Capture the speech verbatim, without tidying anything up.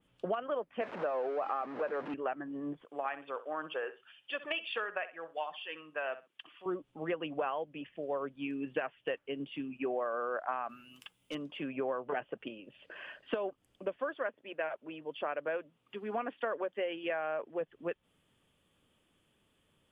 One little tip, though, um, whether it be lemons, limes, or oranges, just make sure that you're washing the fruit really well before you zest it into your um, into your recipes. So the first recipe that we will chat about, do we want to start with a uh, with with?